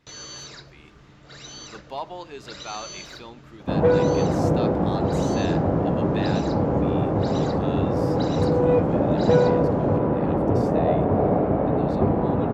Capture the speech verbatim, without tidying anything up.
The Bubble is about a film crew that like, gets stuck on set of a bad movie because it's COVID and everybody has COVID and they have to stay. And there's a moment